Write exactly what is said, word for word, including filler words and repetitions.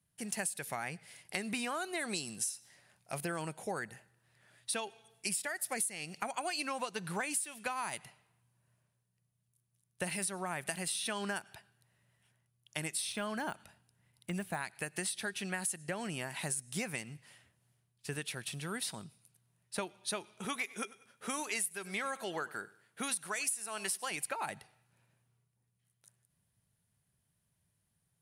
can testify, and beyond their means of their own accord. So he starts by saying, I, I want you to know about the grace of God that has arrived, that has shown up. And it's shown up in the fact that this church in Macedonia has given to the church in Jerusalem. So, so who, who, who is the miracle worker? Whose grace is on display? It's God.